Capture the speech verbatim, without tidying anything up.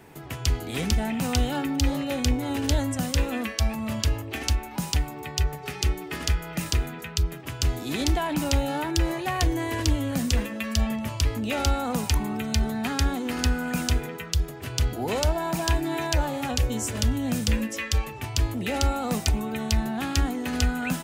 Ingano yami lenyenzayo Indando yami lenyenzayo Ngiyokhulayo Woba banye bayafisa ngithi Ngiyokhulayo